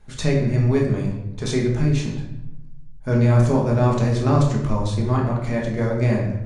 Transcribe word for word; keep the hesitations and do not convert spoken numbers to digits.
of taking him with me to see the patient, only I thought that after his last repulse he might not care to go again.